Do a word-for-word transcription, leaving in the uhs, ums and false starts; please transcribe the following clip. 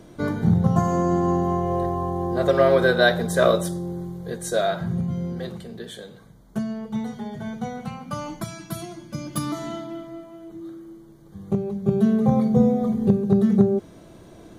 Nothing wrong with it that I can tell. It's it's uh, mint condition.